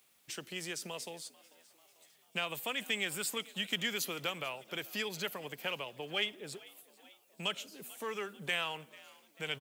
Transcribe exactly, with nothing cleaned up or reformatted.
trapezius muscles. Now, the funny thing is, this look, you could do this with a dumbbell, but it feels different with a kettlebell. The weight is much further down than a